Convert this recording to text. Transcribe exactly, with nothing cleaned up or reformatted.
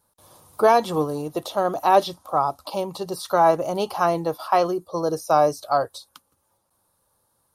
Gradually, the term agitprop came to describe any kind of highly politicized art.